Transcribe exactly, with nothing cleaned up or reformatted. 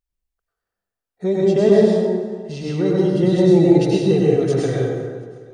Hin çêz ji wekî cejnên giştî tê pîrozkirin.